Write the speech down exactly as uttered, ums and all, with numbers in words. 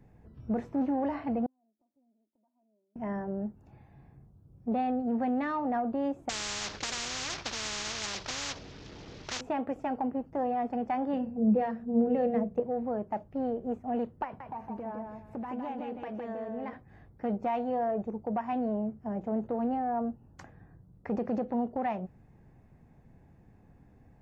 bersetujulah dengan um, then even now nowadays uh, persian-persian komputer yang canggih-canggih dah mula nak take over, tapi it's only part of the sebahagian daripada inilah kerjaya Jurukurbahani. Uh, contohnya kerja-kerja pengukuran.